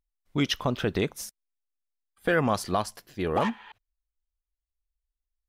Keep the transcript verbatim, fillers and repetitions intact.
which contradicts Fermat's last theorem.